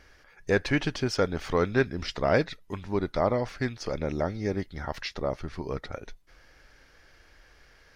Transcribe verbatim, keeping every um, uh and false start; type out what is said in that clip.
Er tötete seine Freundin im Streit und wurde daraufhin zu einer langjährigen Haftstrafe verurteilt.